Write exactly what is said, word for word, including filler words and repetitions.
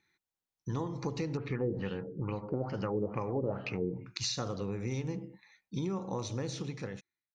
Non potendo più leggere, bloccata da una paura che chissà da dove viene, io ho smesso di crescere.